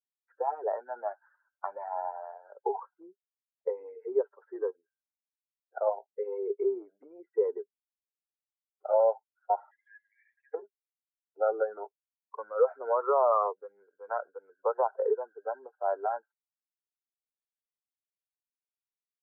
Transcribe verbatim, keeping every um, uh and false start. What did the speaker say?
شفتها لإن أنا أنا أختي آآ هي الفصيلة دي. آه. آآ A، B سالب. آه، صح. حلو؟ لا الله ينور. كنا رُحنا مرّة بن بن بنتبرّع تقريبًا بدم فقال لها